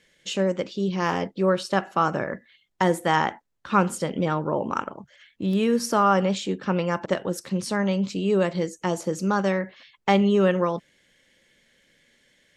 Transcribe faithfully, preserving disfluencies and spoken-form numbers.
sure that he had your stepfather as that constant male role model. You saw an issue coming up that was concerning to you at his as his mother, and you enrolled